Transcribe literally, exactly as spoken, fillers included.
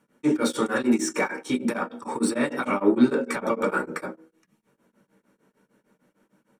personali di scacchi da José Raúl Capablanca.